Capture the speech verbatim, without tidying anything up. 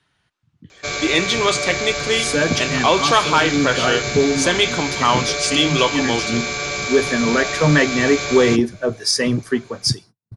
The engine was technically Such an, an ultra-high-pressure, semi-compound steam locomotive with an electromagnetic wave of the same frequency.